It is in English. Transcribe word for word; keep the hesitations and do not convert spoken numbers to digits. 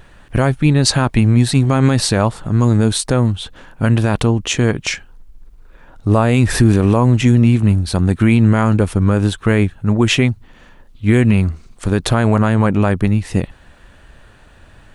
but I've been as happy musing by myself among those stones under that old church, lying through the long June evenings on the green mound of her mother's grave, and wishing, yearning for the time when I might lie beneath it.